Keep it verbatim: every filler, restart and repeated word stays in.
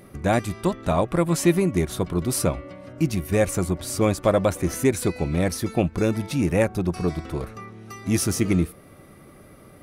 Dade total para você vender sua produção e diversas opções para abastecer seu comércio comprando direto do produtor. Isso significa